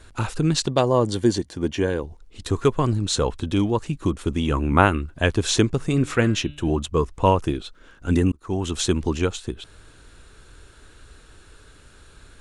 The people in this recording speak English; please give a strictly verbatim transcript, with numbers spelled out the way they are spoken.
After Mister Ballard's visit to the jail, he took upon himself to do what he could for the young man, out of sympathy and friendship towards both parties, and in the cause of simple justice.